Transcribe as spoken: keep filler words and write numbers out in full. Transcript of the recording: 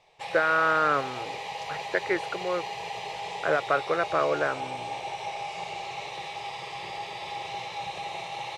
Esta, mm, esta que es como a la par con la Paola. mm,